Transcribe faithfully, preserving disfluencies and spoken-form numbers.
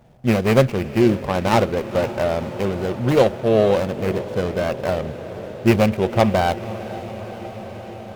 you know, they eventually do climb out of it, but um, it was a real hole, and it made it so that um, the eventual comeback